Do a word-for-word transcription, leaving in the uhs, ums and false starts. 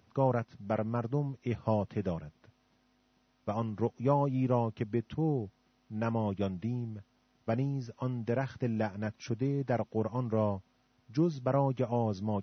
روزگارت بر مردم احاطه دارد و آن رؤیایی را که به تو نمایاندیم و نیز آن درخت لعنت شده در قرآن را جز برای آزمایش